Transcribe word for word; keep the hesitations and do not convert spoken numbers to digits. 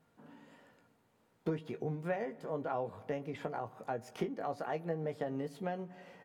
Durch die Umwelt und auch, denke ich schon, auch als Kind aus eigenen Mechanismen